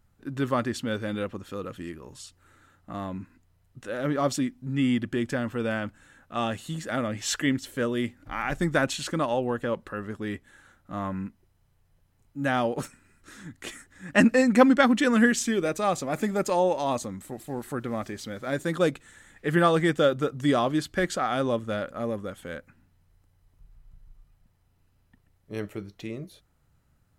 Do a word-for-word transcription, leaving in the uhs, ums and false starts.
Devontae Smith ended up with the Philadelphia Eagles. Um, I mean, obviously, need big time for them. Uh, he's I don't know. He screams Philly. I think that's just gonna all work out perfectly. Um, now, and and coming back with Jalen Hurts too. That's awesome. I think that's all awesome for for for Devontae Smith. I think like if you're not looking at the the, the obvious picks, I, I love that. I love that fit. And for the teens?